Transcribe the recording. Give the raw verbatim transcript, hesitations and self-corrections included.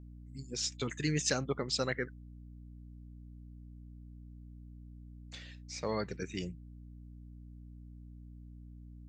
انت قلت لي ميسي عنده كام سنة كده؟ سبعة وثلاثين.